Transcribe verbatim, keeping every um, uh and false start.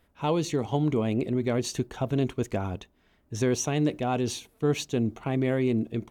How is your home doing in regards to covenant with God? Is there a sign that God is first and primary and important